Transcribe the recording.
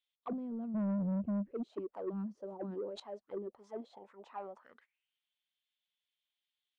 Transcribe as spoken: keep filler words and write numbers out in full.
Only a loving woman can appreciate the loss of a one which has been a possession from childhood.